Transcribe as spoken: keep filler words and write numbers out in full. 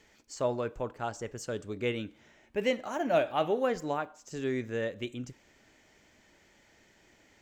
solo podcast episodes we're getting. But then, I don't know, I've always liked to do the, the interview.